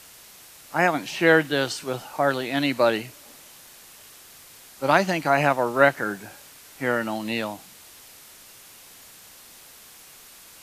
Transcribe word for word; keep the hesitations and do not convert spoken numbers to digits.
I haven't shared this with hardly anybody, but I think I have a record here in O'Neill.